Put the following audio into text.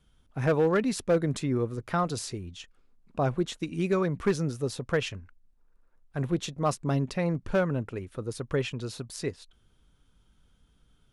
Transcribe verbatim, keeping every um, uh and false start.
I have already spoken to you of the counter-siege, by which the ego imprisons the suppression, and which it must maintain permanently for the suppression to subsist.